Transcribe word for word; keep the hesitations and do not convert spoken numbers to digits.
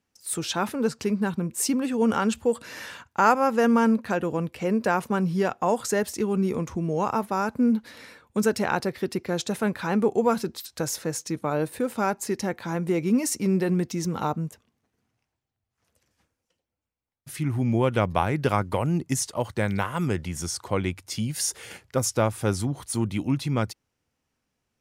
zu schaffen. Das klingt nach einem ziemlich hohen Anspruch, aber wenn man Calderon kennt, darf man hier auch Selbstironie und Humor erwarten. Unser Theaterkritiker Stefan Keim beobachtet das Festival. Für Fazit, Herr Keim, wie ging es Ihnen denn mit diesem Abend? Viel Humor dabei. Dragon ist auch der Name dieses Kollektivs, das da versucht, so die ultimative